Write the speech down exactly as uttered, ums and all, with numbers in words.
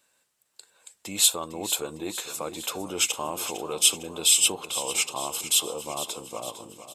Dies war notwendig, weil die Todesstrafe oder zumindest Zuchthausstrafen zu erwarten waren.